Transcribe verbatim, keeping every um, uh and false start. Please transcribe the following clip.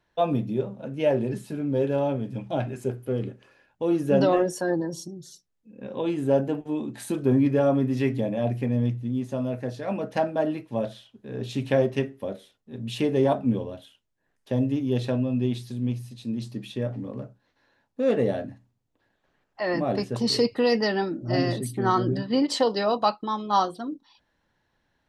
devam ediyor. Diğerleri sürünmeye devam ediyor. Maalesef böyle. O yüzden Doğru de söylüyorsunuz. e, o yüzden de bu kısır döngü devam edecek yani erken emekli insanlar kaçacak ama tembellik var. E, şikayet hep var. E, bir şey de yapmıyorlar. Kendi yaşamlarını değiştirmek için de işte bir şey yapmıyorlar. Böyle yani. Evet, pek Maalesef böyle. teşekkür ederim Ben e, teşekkür Sinan. ederim. Zil çalıyor, bakmam lazım.